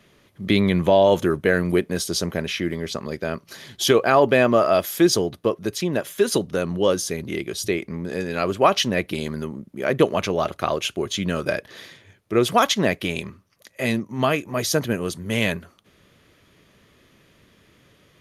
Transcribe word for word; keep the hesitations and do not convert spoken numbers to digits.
being involved or bearing witness to some kind of shooting or something like that. So Alabama uh, fizzled, but the team that fizzled them was San Diego State. And, and I was watching that game, and the, I don't watch a lot of college sports, you know that. But I was watching that game, and my my sentiment was, man,